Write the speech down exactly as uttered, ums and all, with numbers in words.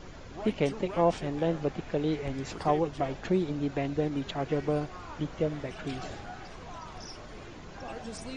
It can take off and land vertically and is powered by three independent rechargeable lithium batteries.